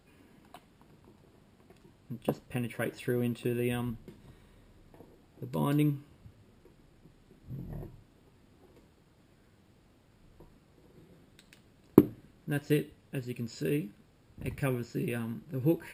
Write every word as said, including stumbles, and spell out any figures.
and just penetrate through into the um the binding. And that's it. As you can see, it covers the um the hook